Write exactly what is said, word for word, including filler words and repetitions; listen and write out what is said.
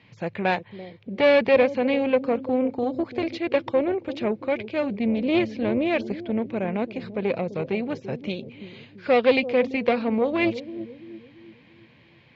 کړه. د د رسنیو له کارکوونکو وغوښتل چې د قانون په چوکاټ کې او د ملي اسلامي ارزښتونو په رڼا کې خپلې ازادۍ وساتي. ښاغلي کرزي دا هم وویل